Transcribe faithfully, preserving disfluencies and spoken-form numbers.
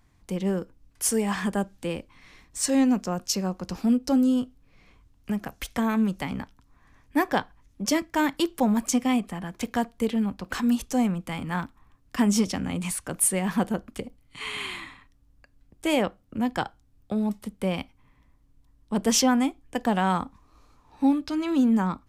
てるツヤ肌ってそういうのとは違うこと、本当になんかピカーンみたいな、なんか若干一歩間違えたらテカってるのと紙一重みたいな感じじゃないですか、ツヤ肌ってってなんか思ってて、私はね、だから本当にみんな